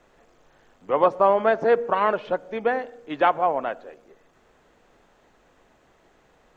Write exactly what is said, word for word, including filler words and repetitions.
व्यवस्थाओं में से प्राण शक्ति में इजाफा होना चाहिए।